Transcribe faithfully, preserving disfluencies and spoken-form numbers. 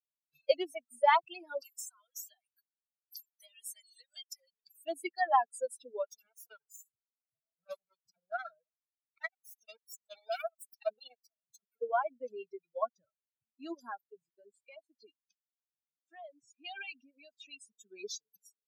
It is exactly how it sounds like. There is a limited physical access to water of earth. When the canal outstrips the land's ability to provide the needed water, you have physical scarcity. Friends, here I give you three situations.